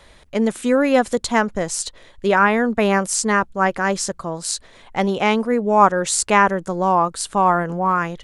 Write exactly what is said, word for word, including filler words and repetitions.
In the fury of the tempest, the iron bands snapped like icicles, and the angry waters scattered the logs far and wide.